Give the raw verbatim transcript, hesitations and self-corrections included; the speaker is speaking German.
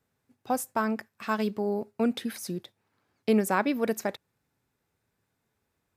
Postbank, Haribo und TÜV Süd. Innosabi wurde